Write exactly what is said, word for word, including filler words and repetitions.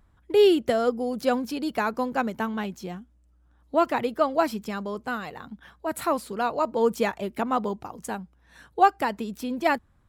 你得牛将之，你甲我讲敢会当卖食？我甲你讲，我是真无胆的人，我臭死了，我无食会感觉无饱胀。我家己真正